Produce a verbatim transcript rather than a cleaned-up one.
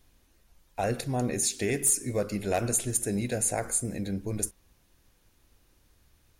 Altmann ist stets über die Landesliste Niedersachsen in den Bundestag